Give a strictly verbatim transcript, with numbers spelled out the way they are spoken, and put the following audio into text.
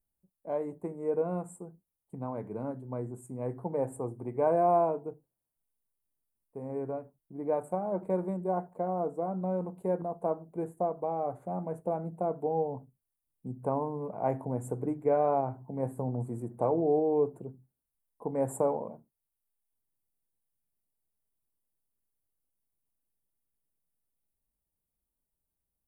Aí tem herança, que não é grande, mas assim, aí começa as brigaiadas, tem herança, ligação, ah, eu quero vender a casa, ah, não, eu não quero não, tá, o preço tá baixo, ah, mas para mim tá bom. Então, aí começa a brigar, começa um não visitar o outro, começa,